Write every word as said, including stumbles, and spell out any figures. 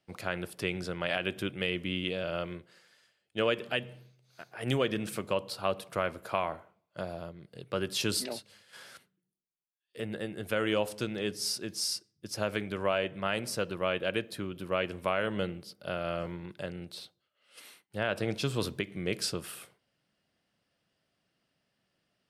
kind of things, and my attitude maybe. Um, you know, I, I I knew I didn't forgot how to drive a car, um, but it's just, no. in, in, in very often it's it's it's having the right mindset, the right attitude, the right environment, um, and yeah, I think it just was a big mix of